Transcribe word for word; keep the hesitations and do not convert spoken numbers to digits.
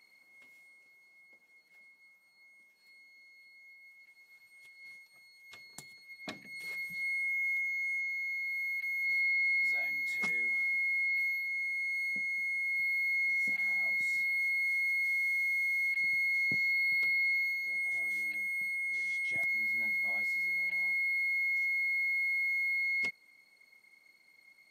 Zone two. It's a house. Don't quite know. I'll just check there's no devices in alarm.